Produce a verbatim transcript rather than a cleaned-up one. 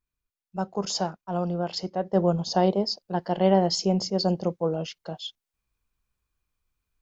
Va cursar a la Universitat de Buenos Aires la carrera de Ciències Antropològiques.